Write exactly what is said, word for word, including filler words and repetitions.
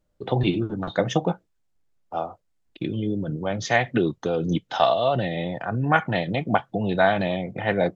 thấu hiểu về mặt cảm xúc á. Ờ, kiểu như mình quan sát được ờ, nhịp thở nè, ánh mắt nè, nét mặt của người ta nè, hay là